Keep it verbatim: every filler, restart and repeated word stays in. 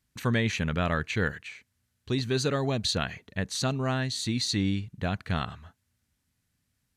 information about our church, please visit our website at sunrise c c dot com.